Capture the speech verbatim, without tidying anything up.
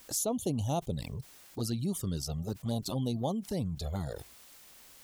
Something happening was a euphemism that meant only one thing to her.